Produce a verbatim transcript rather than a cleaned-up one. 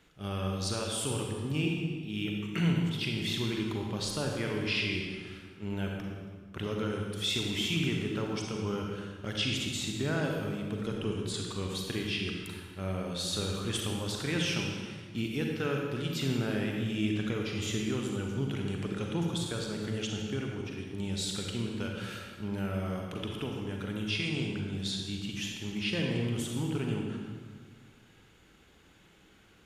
э, за сорок дней, и в течение всего Великого Поста верующие э, прилагают все усилия для того, чтобы очистить себя и подготовиться к встрече э, с Христом воскресшим. И это длительная и такая очень серьезная внутренняя подготовка, связанная, конечно, в первую очередь не с какими-то э, продуктовыми ограничениями, не с диетическими вещами, а именно с внутренним